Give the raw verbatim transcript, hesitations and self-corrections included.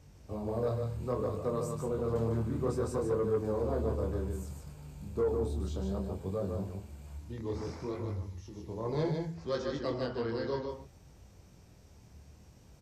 No ale dobra, teraz kolega zamówił bigos, ja sobie robię mielonego, tak więc do usłyszenia po podaniu. Bigos jest przygotowany. Słuchajcie, witam dnia kolejnego.